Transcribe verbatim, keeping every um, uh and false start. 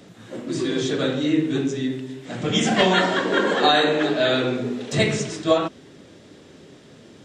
Monsieur Chevalier, würden Sie nach Paris kommen, einen ähm, Text dort